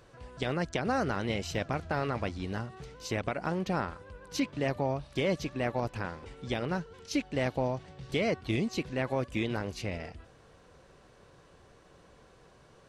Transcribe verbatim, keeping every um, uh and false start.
อย่างนั้นจะน่าหนาเนี่ยเสียบต่างนางไปยีนะเสียบอังจ้าจิกแล้วก็แย่จิกแล้วก็ทางอย่างนั้นจิกแล้วก็แย่จุนจิกแล้วก็จุนนางแช่